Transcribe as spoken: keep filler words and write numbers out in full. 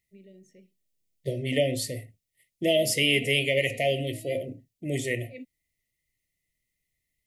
dos mil once. dos mil once. No, sí, tiene que haber estado muy, fue- muy lleno.